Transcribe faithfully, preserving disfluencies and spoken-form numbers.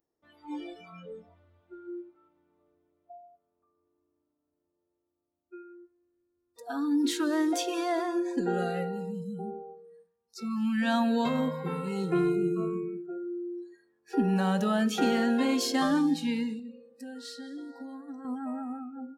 当春天来临，总让我回忆那段甜美相聚的时光。